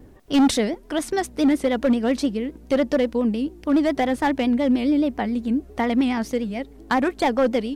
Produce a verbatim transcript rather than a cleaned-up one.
இன்று கிறிஸ்துமஸ் தின சிறப்பு நிகழ்ச்சியில் திருத்துறைப்பூண்டி புனித தெரசால் பெண்கள் மேல்நிலைப் பள்ளியின் தலைமை ஆசிரியர் அருட்சகோதரி